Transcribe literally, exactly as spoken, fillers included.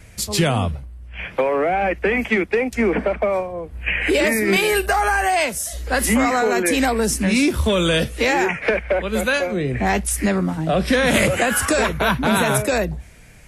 job. All right, thank you, thank you. Yes, mil dólares. That's for all our Latino listeners. Híjole. Yeah. What does that mean? That's, never mind. Okay. That's good. That means that's good.